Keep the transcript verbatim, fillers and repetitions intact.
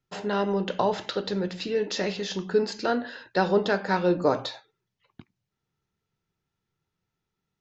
Aufnahmen und Auftritte mit vielen tschechischen Künstlern, darunter Karel Gott.